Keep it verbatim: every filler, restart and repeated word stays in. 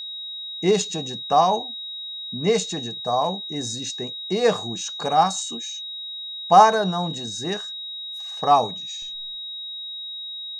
este edital, neste edital existem erros crassos, para não dizer fraudes.